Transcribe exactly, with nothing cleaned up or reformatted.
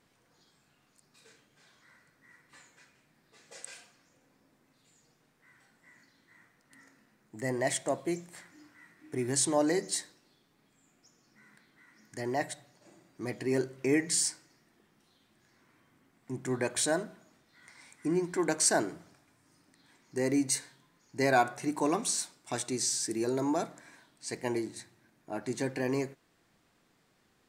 Then next topic, previous knowledge. Then next, material aids. Introduction. In introduction, there is there are three columns. First is serial number. Second is uh, teacher training